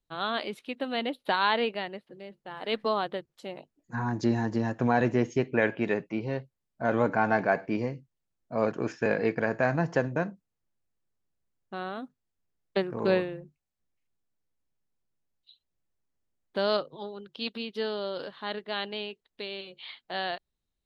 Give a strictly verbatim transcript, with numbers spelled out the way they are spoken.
हाँ, इसकी तो मैंने सारे गाने सुने, सारे बहुत अच्छे हैं। हाँ जी, हाँ जी, हाँ, तुम्हारे जैसी एक लड़की रहती है और वह गाना गाती है। और उस एक रहता है ना, चंदन। हाँ, तो बिल्कुल। तो उनकी भी जो हर गाने पे